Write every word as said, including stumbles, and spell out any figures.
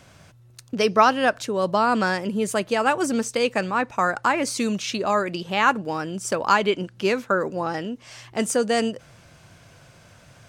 they brought it up to Obama, and he's like, yeah, that was a mistake on my part. I assumed she already had one, so I didn't give her one. And so then